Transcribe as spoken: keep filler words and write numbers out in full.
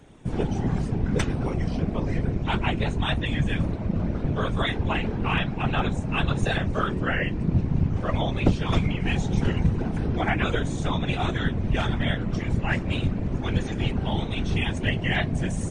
the truth. This is what you should believe in. I, I guess my thing is if Birthright, like, I'm, I'm not, I'm upset at Birthright for only showing me this truth when I know there's so many other young American truths like me, when this is the only chance they get to